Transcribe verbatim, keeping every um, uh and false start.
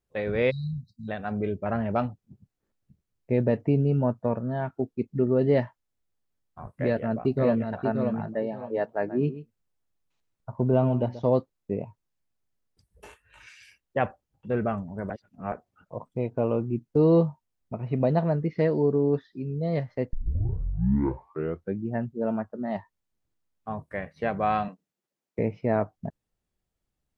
O T W sekalian ambil barang ya Bang. Oke, berarti ini motornya aku keep dulu aja ya. Oke, biar ya, nanti Bang. kalau nanti kalau ada yang lihat lagi, aku bilang udah sold gitu ya. Yap, betul Bang. Oke, baik. Oke, kalau gitu makasih banyak, nanti saya urus ininya ya, saya tagihan segala macamnya ya. Oke, siap Bang. Oke, siap.